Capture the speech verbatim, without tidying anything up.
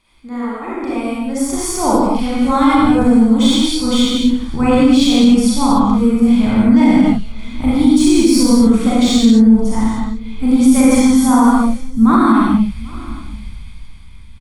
Now one day, Mister Stork came flying over the mushy, squishy, wavy, shady swamp where the heron lived, and he too saw the reflection in the water, and he said to himself, "My,